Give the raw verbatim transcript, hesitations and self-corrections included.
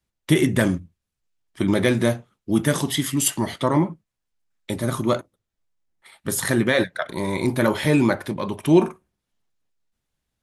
تقدم في المجال ده وتاخد فيه فلوس محترمه، انت هتاخد وقت. بس خلي بالك، يعني انت لو حلمك تبقى دكتور،